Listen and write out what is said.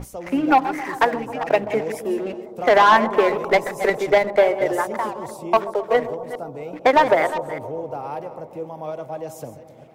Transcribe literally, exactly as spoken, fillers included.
Fino a Luigi Franceschini, c'era anche l'ex presidente della Camera, Otto Bertuzzi e la Verdi.